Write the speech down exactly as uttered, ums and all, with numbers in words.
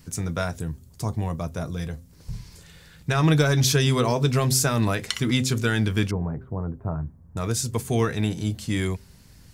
It's in the bathroom. I'll talk more about that later. Now I'm gonna go ahead and show you what all the drums sound like through each of their individual mics, one at a time. Now this is before any E Q